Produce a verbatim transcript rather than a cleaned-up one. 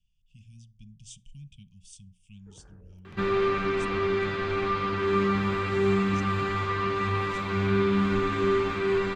He has been disappointed of some friends throughout.